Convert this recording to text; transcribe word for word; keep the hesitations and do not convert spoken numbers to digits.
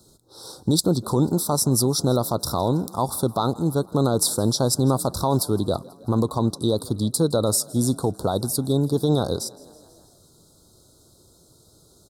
Nicht nur die Kunden fassen so schneller Vertrauen, auch für Banken wirkt man als Franchise-Nehmer vertrauenswürdiger. Man bekommt eher Kredite, da das Risiko, pleite zu gehen, geringer ist.